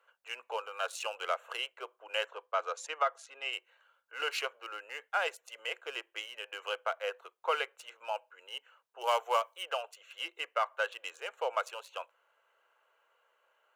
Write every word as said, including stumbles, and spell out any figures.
d'une condamnation de l'Afrique pour n'être pas assez vaccinée. Le chef de l'ONU a estimé que les pays ne devraient pas être collectivement punis pour avoir identifié et partagé des informations scientifiques.